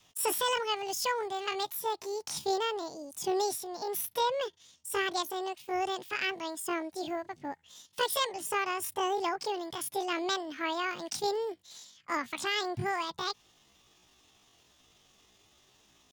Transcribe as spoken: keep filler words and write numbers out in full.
Så selvom revolutionen den var med til at give kvinderne i Tunesien en stemme, så har de altså endnu ikke fået den forandring, som de håber på. For eksempel så er der stadig lovgivning, der stiller manden højere end kvinden. Og forklaringen på, at der ikke